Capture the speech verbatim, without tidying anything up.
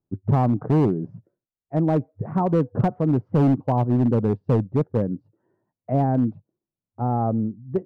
Tom Cruise, and like how they're cut from the same cloth, even though they're so different. And um, th-